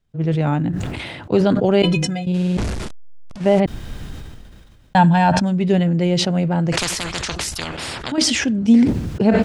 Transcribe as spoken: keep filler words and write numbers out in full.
bilir yani. O yüzden oraya gitmeyi ve hayatımın bir döneminde yaşamayı ben de kesinlikle çok istiyorum. Ama işte şu dil hep